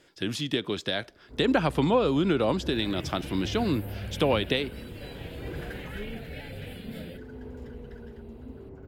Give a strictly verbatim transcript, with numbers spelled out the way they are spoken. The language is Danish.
Så det vil sige, at det er gået stærkt. Dem, der har formået at udnytte omstillingen og transformationen, står i dag